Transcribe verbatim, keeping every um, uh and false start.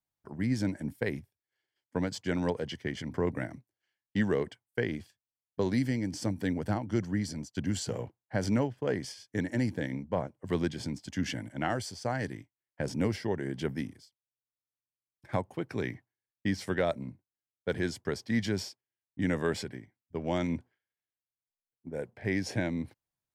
Reason and Faith from its general education program. He wrote, "Faith, believing in something without good reasons to do so, has no place in anything but a religious institution, and our society has no shortage of these." How quickly he's forgotten that his prestigious university, the one that pays him